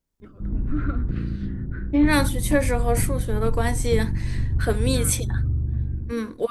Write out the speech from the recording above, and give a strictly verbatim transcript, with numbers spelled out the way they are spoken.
听上去确实和数学的关系很密切。嗯，我